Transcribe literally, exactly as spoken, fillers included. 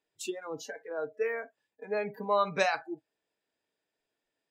channel and check it out there. And then come on back. We'll